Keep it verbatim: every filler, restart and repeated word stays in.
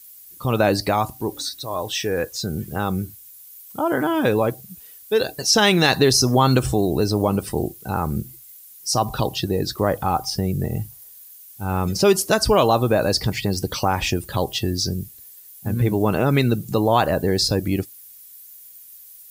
kind of those Garth Brooks style shirts, and um, I don't know, like. But saying that, there's a wonderful, there's a wonderful um, subculture there. There's a great art scene there. Um, so it's that's what I love about those country towns, the clash of cultures, and and mm. people want. I mean, the the light out there is so beautiful.